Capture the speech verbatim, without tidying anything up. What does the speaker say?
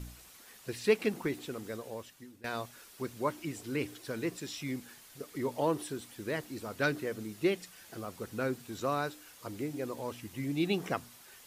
The second question I'm going to ask you now, with what is left. So let's assume your answers to that is I don't have any debt and I've got no desires. I'm then going to ask you, do you need income?